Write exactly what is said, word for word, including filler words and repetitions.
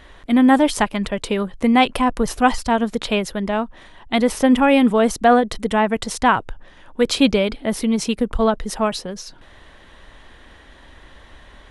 In another second or two, the nightcap was thrust out of the chaise window, and a stentorian voice bellowed to the driver to stop, which he did as soon as he could pull up his horses.